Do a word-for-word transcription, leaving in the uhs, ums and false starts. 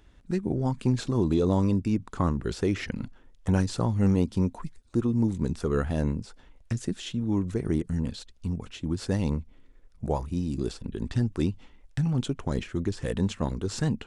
They were walking slowly along in deep conversation, and I saw her making quick little movements of her hands, as if she were very earnest in what she was saying, while he listened intently, and once or twice shook his head in strong dissent